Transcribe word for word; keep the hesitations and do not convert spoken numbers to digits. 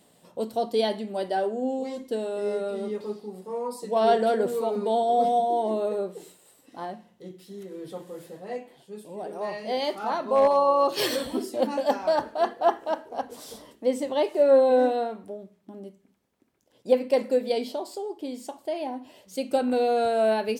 au trente et un du mois d'août. Oui. Euh, et puis recouvrance. Et voilà, le formant. Euh, ouais. Et puis euh, Jean-Paul Ferrec, je suis voilà. le maître. Ah bon, je vous suis à table. Mais c'est vrai que, bon, on est... il y avait quelques vieilles chansons qui sortaient. Hein. C'est comme euh, avec